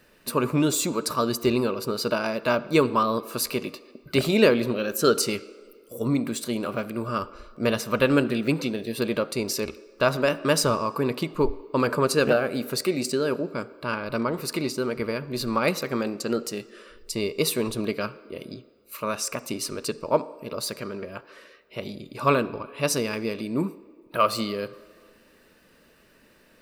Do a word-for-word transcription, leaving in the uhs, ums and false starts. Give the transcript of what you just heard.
jeg tror det er et hundrede og syvogtredive stillinger eller sådan noget, så der er, der er jævnt meget forskelligt. Det hele er jo ligesom relateret til rumindustrien og hvad vi nu har. Men altså, hvordan man vil vinkle det, det er så lidt op til en selv. Der er så masser at gå ind og kigge på, og man kommer til at være ja. i forskellige steder i Europa. Der er, der er mange forskellige steder, man kan være. Ligesom mig, så kan man tage ned til, til Esbjerg, som ligger ja, i Frascati, som er tæt på Rom. Eller også så kan man være her i, i Holland, hvor Hasse og jeg er lige nu. Der er også i... Øh,